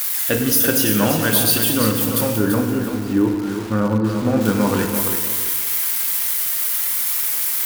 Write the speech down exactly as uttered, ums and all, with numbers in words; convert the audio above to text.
Administrativement, elle se situe dans le canton de Languedoc, dans l'arrondissement de Morlaix.